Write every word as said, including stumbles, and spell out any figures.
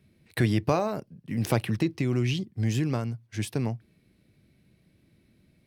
qu'il n'y ait pas une faculté de théologie musulmane, justement.